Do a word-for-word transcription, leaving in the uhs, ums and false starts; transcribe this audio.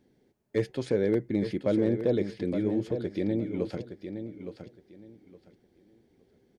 Esto se debe principalmente al extendido uso que tienen los artículos